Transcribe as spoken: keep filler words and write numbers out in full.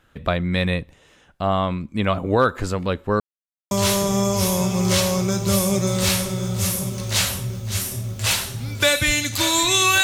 by minute, um, you know, at work, because I'm like, we're